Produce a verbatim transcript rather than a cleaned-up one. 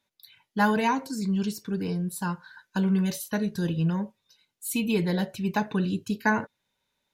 Laureatosi in giurisprudenza all'Università di Torino, si diede all'attività politica